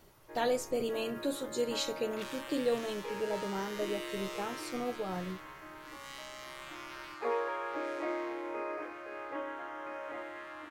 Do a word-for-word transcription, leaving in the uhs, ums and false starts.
Tale esperimento suggerisce che non tutti gli aumenti della domanda di attività sono uguali.